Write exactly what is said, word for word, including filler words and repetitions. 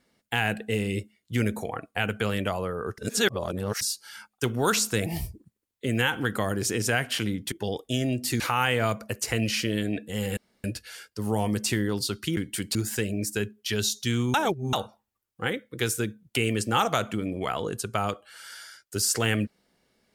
at a unicorn, at a billion dollar or zero. The worst thing in that regard is, is actually to pull in to tie up attention and, and the raw materials of people to do things that just do well, right? Because the game is not about doing well. It's about the slam